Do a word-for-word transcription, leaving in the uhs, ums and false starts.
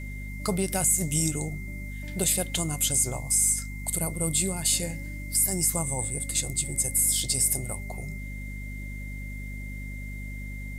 Kobieta z Sybiru, doświadczona przez los, która urodziła się w Stanisławowie w tysiąc dziewięćset trzydziestym roku.